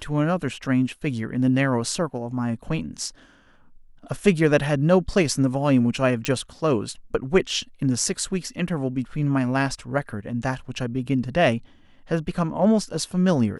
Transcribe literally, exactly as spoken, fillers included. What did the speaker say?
to another strange figure in the narrow circle of my acquaintance, a figure that had no place in the volume which I have just closed, but which, in the six weeks' interval between my last record and that which I begin today, has become almost as familiar